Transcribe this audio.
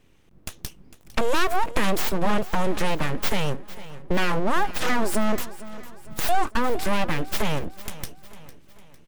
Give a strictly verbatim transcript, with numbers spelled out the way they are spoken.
eleven times one hundred ten na one thousand two hundred ten.